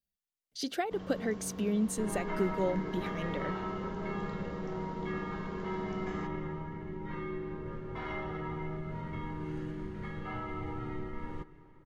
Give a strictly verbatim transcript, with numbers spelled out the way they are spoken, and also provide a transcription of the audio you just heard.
She tried to put her experiences at Google behind her.